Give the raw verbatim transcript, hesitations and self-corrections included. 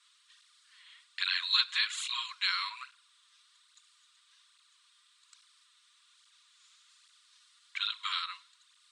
And I let that flow down. To the bottom.